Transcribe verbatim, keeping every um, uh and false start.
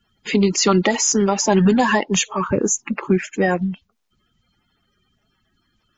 Definition dessen, was eine Minderheitensprache ist, geprüft werden.